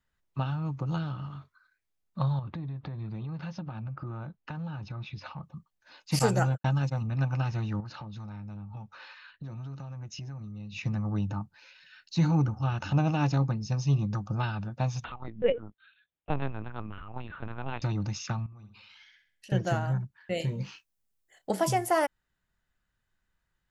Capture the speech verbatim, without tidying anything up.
麻而不辣。哦，对对对对对，因为它是把那个干辣椒去炒的嘛，就把那个是的，干辣椒里面那个辣椒油炒出来了，然后融入到那个鸡肉里面去那个味道。最后的话，它那个辣椒本身是一点都不辣的，但是它会有那对，个淡淡的那个麻味和那个辣椒油的香味，对整个是的，对。对。我发现嗯在